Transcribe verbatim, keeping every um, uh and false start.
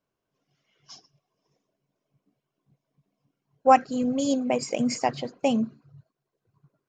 What do you mean by saying such a thing?